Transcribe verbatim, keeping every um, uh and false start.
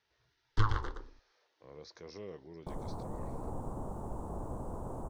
Расскажи о городе Кострома.